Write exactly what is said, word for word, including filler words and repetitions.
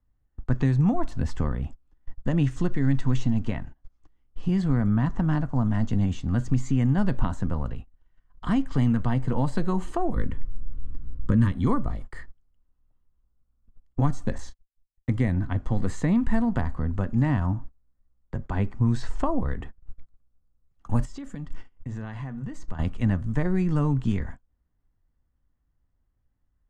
But there's more to the story. Let me flip your intuition again. Here's where a mathematical imagination lets me see another possibility. I claim the bike could also go forward, but not your bike. Watch this. Again, I pull the same pedal backward, but now the bike moves forward. What's different is that I have this bike in a very low gear.